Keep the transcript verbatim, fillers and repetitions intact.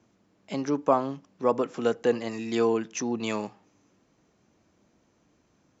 Andrew Phang Robert Fullerton and Leo Choo Neo